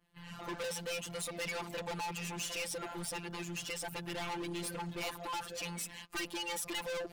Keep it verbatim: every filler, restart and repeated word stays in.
O presidente do Superior Tribunal de Justiça do Conselho de Justiça Federal, ministro Humberto Martins, foi quem escreveu